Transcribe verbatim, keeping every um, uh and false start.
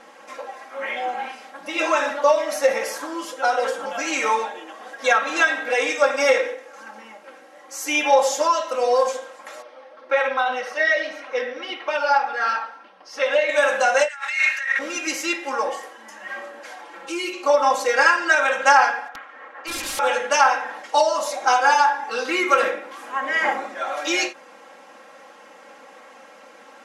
Dijo entonces Jesús a los judíos que habían creído en él: si vosotros permanecéis en mi palabra, seréis verdaderamente mis discípulos y conocerán la verdad, y la verdad os hará libre. Amén. Y